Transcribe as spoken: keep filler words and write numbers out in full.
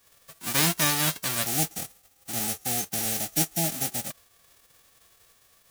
veinte años en Bariloche, donde fue telegrafista de terror.